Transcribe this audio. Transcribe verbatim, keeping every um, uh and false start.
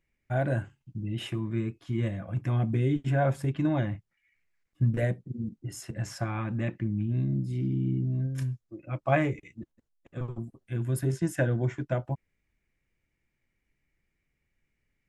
Cara, deixa eu ver aqui. É. Então a B já eu sei que não é. Dep, esse- essa Depmind. Rapaz, eu, eu vou ser sincero, eu vou chutar por.